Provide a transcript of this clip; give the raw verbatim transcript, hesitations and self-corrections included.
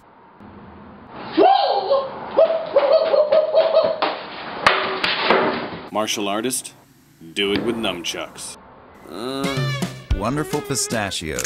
Martial artist, do it with nunchucks. Uh... Wonderful pistachios.